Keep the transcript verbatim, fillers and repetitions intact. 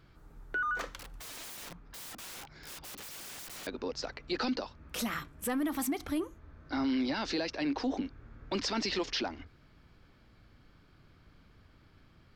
Geburtstag. Ihr kommt doch. Klar. Sollen wir noch was mitbringen? Ähm, ja, vielleicht einen Kuchen. Und zwanzig Luftschlangen.